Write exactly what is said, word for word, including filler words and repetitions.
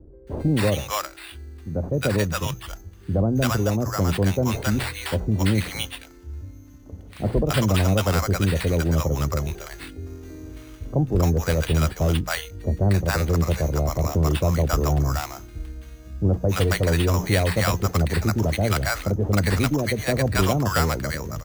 cinc hores, de set a dotze, davant d'en programes que en compten sis o sis i mig. A sobre se'm demanava que deixéssim de fer alguna pregunta més. Com podem deixar de fer un espai que tant representa per la personalitat del programa? Un espai que deixa l'audiència alta perquè se n'aprofiti la casa, perquè se n'aprofiti en aquest cas el programa que ve al darrere.